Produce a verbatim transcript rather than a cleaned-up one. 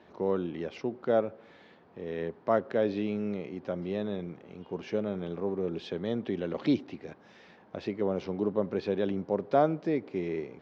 alcohol y azúcar, eh, packaging y también en, incursiona en el rubro del cemento y la logística. Así que bueno, es un grupo empresarial importante que,